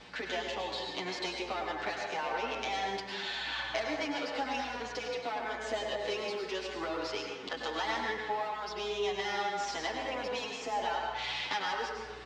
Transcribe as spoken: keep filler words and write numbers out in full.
credentialed in the State Department press gallery, and everything that was coming out of the State Department said that things were just rosy, that the land reform was being announced and everything was being set up, and I was